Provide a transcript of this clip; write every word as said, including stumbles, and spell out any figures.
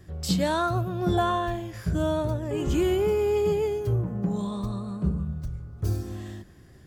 将来何以